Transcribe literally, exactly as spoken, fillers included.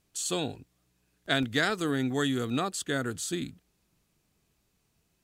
sown, and gathering where you have not scattered seed.